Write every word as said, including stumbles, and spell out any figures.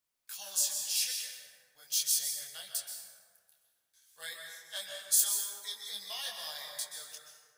calls him chicken when she's saying goodnight to him, right? And so in, in my mind, you know,